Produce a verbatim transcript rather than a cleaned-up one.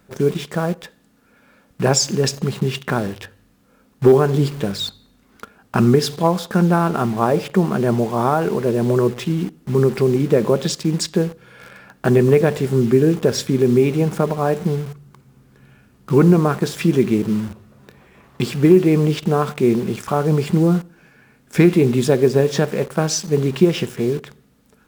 Würdigkeit, das lässt mich nicht kalt. Woran liegt das? Am Missbrauchsskandal, am Reichtum, an der Moral oder der Monotonie der Gottesdienste, an dem negativen Bild, das viele Medien verbreiten? Gründe mag es viele geben. Ich will dem nicht nachgehen. Ich frage mich nur, fehlt in dieser Gesellschaft etwas, wenn die Kirche fehlt?